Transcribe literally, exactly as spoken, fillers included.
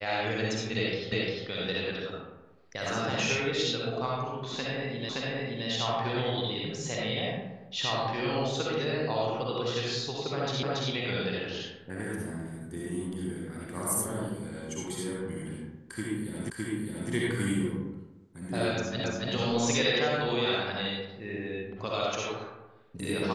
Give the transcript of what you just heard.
veya yönetim direkt, direkt gönderebilir. Ya zaten şöyle şimdi Okan Buruk bu sene yine, bu sene yine şampiyon oldu diyelim. Seneye şampiyon olsa bile Avrupa'da başarısız olsa bence, bence yine gönderir. Evet yani dediğin gibi hani Galatasaray e, çok şey yapmıyor öyle. Kıy, yani, kıy, yani direkt kıyıyor. Hani direkt, Evet, evet, bence olması gereken de o yani. Hani e, bu kadar çok e,